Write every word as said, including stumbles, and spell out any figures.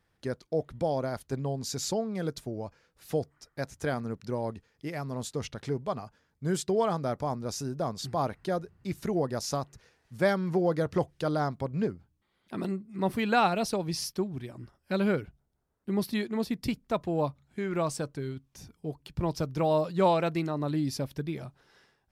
och bara efter någon säsong eller två fått ett tränaruppdrag i en av de största klubbarna. Nu står han där på andra sidan, sparkad, ifrågasatt. Vem vågar plocka Lampard nu? Ja, men man får ju lära sig av historien, eller hur? Du måste ju, du måste ju titta på hur det har sett ut och på något sätt dra, göra din analys efter det.